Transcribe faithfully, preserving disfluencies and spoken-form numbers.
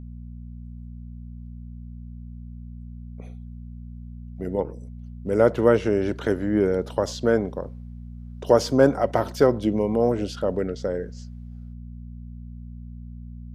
Mais bon. Mais là, tu vois, je- j'ai prévu euh, trois semaines, quoi. Trois semaines à partir du moment où je serai à Buenos Aires.